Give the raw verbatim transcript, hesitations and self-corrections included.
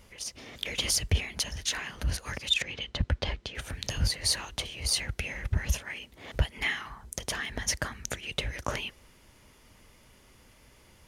Your disappearance of the child was orchestrated to protect you from those who sought to usurp your birthright, but now the time has come for you to reclaim